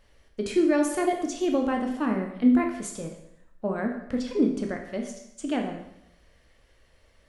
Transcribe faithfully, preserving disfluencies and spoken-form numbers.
The two girls sat at the table by the fire and breakfasted, or pretended to breakfast, together.